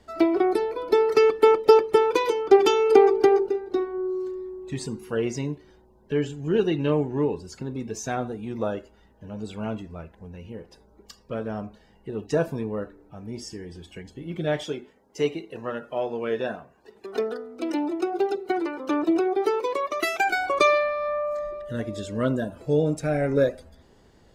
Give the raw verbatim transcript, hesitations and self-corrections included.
Do some phrasing. There's really no rules. It's going to be the sound that you like and others around you like when they hear it. But um, it'll definitely work on these series of strings. But you can actually take it and run it all the way down. And I can just run that whole entire lick